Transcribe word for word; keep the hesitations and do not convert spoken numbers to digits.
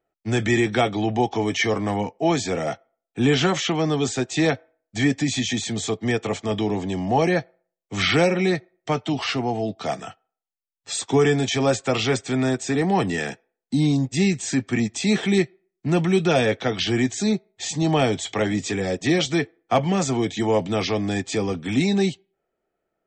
на берега глубокого Черного озера, лежавшего на высоте две тысячи семьсот метров над уровнем моря, в жерле потухшего вулкана. Вскоре началась торжественная церемония, и индейцы притихли, наблюдая, как жрецы снимают с правителя одежды, обмазывают его обнаженное тело глиной